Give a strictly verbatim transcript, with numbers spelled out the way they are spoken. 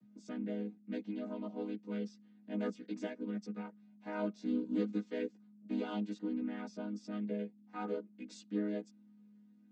Sunday, making your home a holy place. And that's exactly what it's about. How to live the faith beyond just going to Mass on Sunday. How to experience